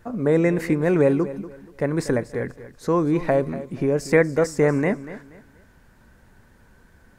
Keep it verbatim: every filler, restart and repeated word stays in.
male and female value can be selected. So we have here set the same name.